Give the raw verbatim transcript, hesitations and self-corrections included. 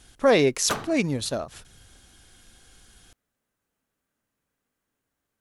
Pray explain yourself.